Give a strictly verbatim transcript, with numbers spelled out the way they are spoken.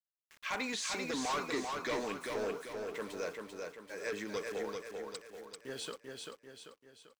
How do you see, do you the, market see the market going, going, going in terms of that, terms of that, terms of that, as you look forward? Yes, sir. Yes, sir. Yes, sir. Yes, sir.